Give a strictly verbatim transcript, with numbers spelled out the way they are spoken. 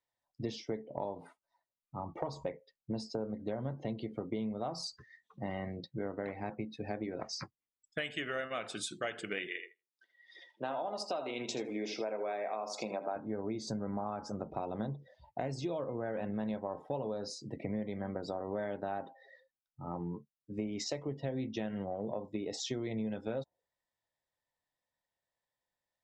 district of um, Prospect. Mister McDermott, thank you for being with us, and we're very happy to have you with us. Thank you very much. It's great to be here. Now, I want to start the interview straight away asking about your recent remarks in the Parliament. As you're aware, and many of our followers, the community members, are aware that um, the Secretary General of the Assyrian University